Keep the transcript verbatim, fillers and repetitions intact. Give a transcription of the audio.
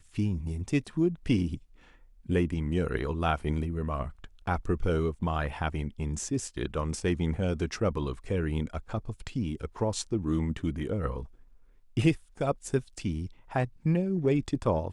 convenient it would be," Lady Muriel laughingly remarked, apropos of my having insisted on saving her the trouble of carrying a cup of tea across the room to the Earl. "If cups of tea had no weight at all,